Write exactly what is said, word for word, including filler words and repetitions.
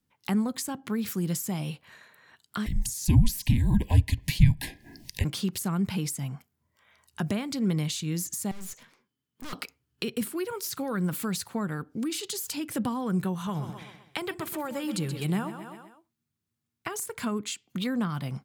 and looks up briefly to say, "I'm so scared I could puke," and keeps on pacing. Abandonment Issues says, "Look, if we don't score in the first quarter, we should just take the ball and go home. End it before they do, you know?" As the coach, you're nodding.